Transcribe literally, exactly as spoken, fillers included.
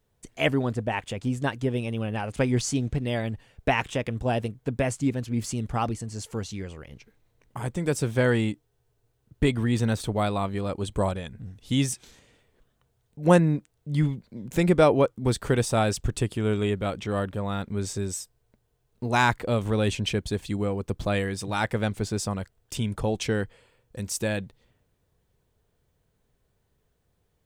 everyone to back check. He's not giving anyone an out. That's why you're seeing Panarin back check and play. I think the best defense we've seen probably since his first year as a Ranger. I think that's a very big reason as to why Laviolette was brought in. Mm. He's when you think about what was criticized particularly about Gerard Gallant was his lack of relationships, if you will, with the players, lack of emphasis on a team culture. Instead,